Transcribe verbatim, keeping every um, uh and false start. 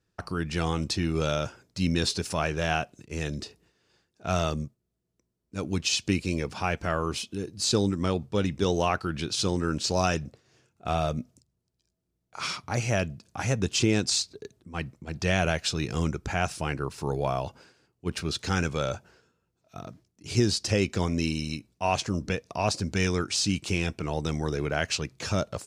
brokerage on to uh, demystify that. And um, which, speaking of high powers, cylinder, my old buddy Bill Lockridge at Cylinder and Slide, um, I had I had the chance. My my dad actually owned a Pathfinder for a while, which was kind of a uh, his take on the Austin Austin Baylor C Camp and all them, where they would actually cut a